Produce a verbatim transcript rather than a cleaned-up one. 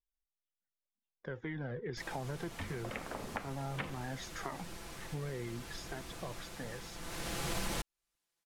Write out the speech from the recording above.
The villa is connected to Cala Maestra through a set of stairs.